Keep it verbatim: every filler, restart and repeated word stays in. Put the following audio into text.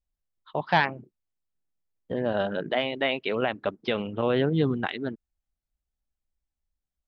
khó khăn, nên là đang đang kiểu làm cầm chừng thôi, giống như mình nãy mình